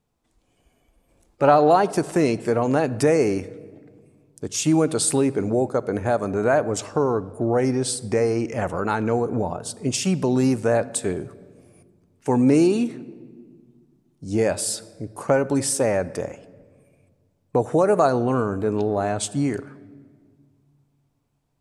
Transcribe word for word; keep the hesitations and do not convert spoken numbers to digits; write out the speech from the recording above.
But I like to think that on that day that she went to sleep and woke up in heaven, that that was her greatest day ever, and I know it was. And she believed that too. For me, yes, incredibly sad day. But what have I learned in the last year?